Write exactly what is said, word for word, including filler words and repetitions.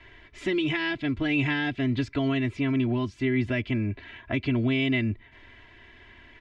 simming half and playing half and just going and see how many World Series I can I can win. And